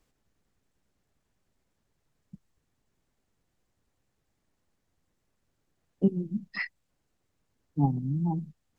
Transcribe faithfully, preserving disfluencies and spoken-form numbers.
อืมอ๋อ